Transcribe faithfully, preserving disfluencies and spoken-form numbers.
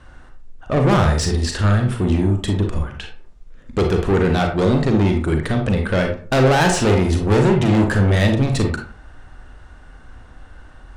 Arise, it is time for you to depart. But the porter, not willing to leave good company, cried, Alas, ladies, whither do you command me to go?